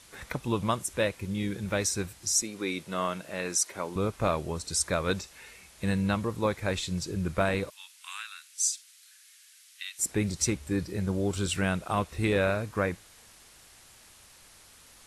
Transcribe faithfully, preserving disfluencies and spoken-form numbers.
a couple of months back, a new invasive seaweed known as Caulerpa was discovered in a number of locations in the Bay of Islands. It's been detected in the waters around Aotea, Great